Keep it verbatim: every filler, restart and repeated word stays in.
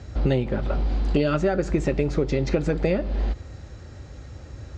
नहीं कर रहा। तो यहाँ से आप इसकी सेटिंग्स को चेंज कर सकते हैं।